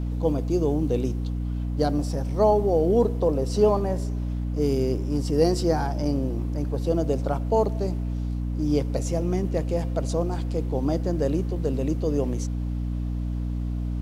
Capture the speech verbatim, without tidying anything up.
cometido un delito, llámese robo, hurto, lesiones, eh, incidencia en, en cuestiones del transporte y especialmente aquellas personas que cometen delitos del delito de homicidio.